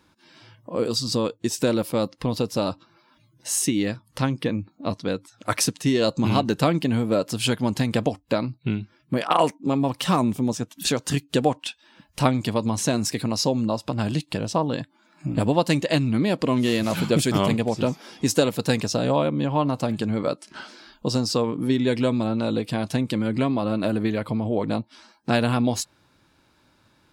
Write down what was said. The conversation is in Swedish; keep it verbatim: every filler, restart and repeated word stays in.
Och så, så istället för att på något sätt så här, se tanken, att vet, acceptera att man mm. hade tanken i huvudet, så försöker man tänka bort den. Mm. Men allt man, man kan, för man ska försöka trycka bort tanken för att man sen ska kunna somna. Så här lyckades aldrig. Mm. Jag bara tänkte ännu mer på de grejerna för att jag försökte ja, tänka bort precis. den. Istället för att tänka så här, ja men jag har den här tanken i huvudet. Och sen så vill jag glömma den, eller kan jag tänka mig att glömma den, eller vill jag komma ihåg den? Nej, den här måste